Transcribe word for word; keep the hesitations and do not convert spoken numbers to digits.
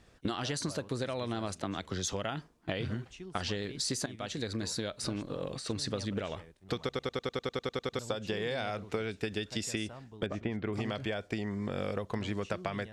No a že ja som sa tak pozerala na vás tam akože zhora, hej, uh-huh. a že si sa mi páčili, tak sme si, som, som si vás vybrala. Toto to, to, to, to, to, to, to, to sa deje a to, že tie deti si medzi tým druhým a piatým rokom života pamätajú